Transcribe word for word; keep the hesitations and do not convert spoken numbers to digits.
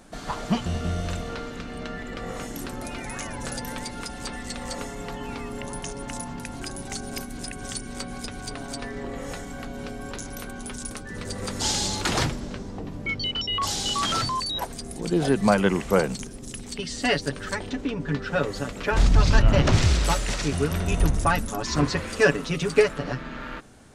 What is it, my little friend? He says the tractor beam controls are just up ahead, but we will need to bypass some security to get there.